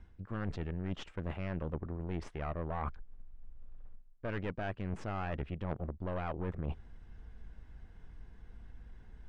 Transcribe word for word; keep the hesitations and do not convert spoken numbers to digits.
He grunted and reached for the handle that would release the outer lock. Better get back inside if you don't want to blow out with me.